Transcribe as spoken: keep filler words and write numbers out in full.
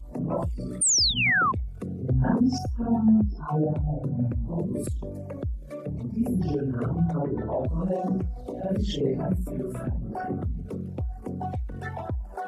Diesen schönen Abend habe ich auch gehalten, da die Schläger ins Bild sein.